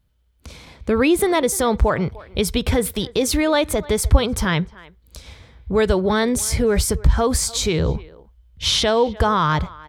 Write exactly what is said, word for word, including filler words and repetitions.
The reason that is so important is because the Israelites at this point in time were the ones who are supposed to show God